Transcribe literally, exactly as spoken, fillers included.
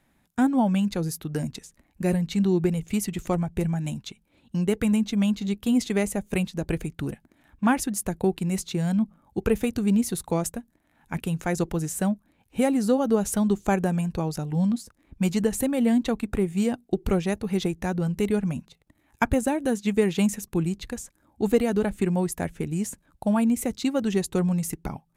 anualmente aos estudantes, garantindo o benefício de forma permanente, independentemente de quem estivesse à frente da prefeitura. Márcio destacou que, neste ano, o prefeito Vinícius Costa, a quem faz oposição, realizou a doação do fardamento aos alunos, medida semelhante ao que previa o projeto rejeitado anteriormente. Apesar das divergências políticas, o vereador afirmou estar feliz com a iniciativa do gestor municipal.